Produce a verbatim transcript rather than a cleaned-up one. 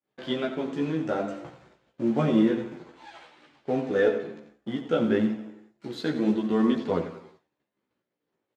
Aqui na continuidade, um banheiro completo e também o segundo dormitório.